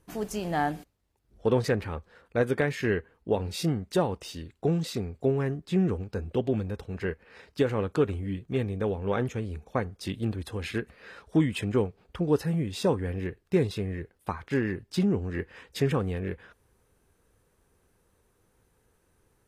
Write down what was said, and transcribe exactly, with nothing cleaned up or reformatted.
副技能。活动现场，来自该市网信、教体、工信、公安、金融等多部门的同志介绍了各领域面临的网络安全隐患及应对措施，呼吁群众通过参与校园日、电信日、法治日、金融日、青少年日